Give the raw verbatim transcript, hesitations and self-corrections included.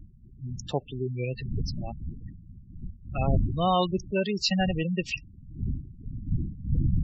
topluluğun yönetim kısmına. Buna aldıkları için hani benim de